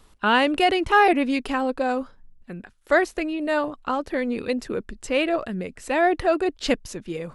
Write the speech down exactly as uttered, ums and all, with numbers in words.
I'm getting tired of you, Calico. And the first thing you know, I'll turn you into a potato and make Saratoga chips of you.